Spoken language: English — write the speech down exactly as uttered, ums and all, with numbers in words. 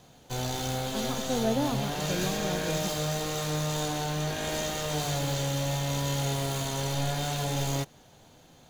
I'm not sure whether I want the long run or not.